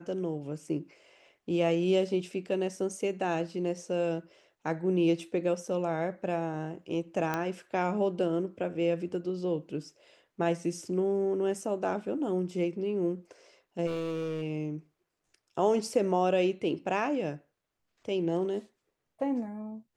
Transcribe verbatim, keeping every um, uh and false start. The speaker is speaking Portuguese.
novo, assim. E aí a gente fica nessa ansiedade, nessa agonia de pegar o celular para entrar e ficar rodando para ver a vida dos outros. Mas isso não, não é saudável, não, de jeito nenhum. É, Onde você mora aí tem praia? Tem não, né? Tem não.